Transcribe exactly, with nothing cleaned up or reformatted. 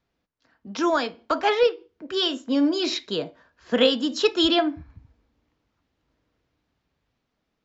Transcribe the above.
джой покажи песню мишки фредди четыре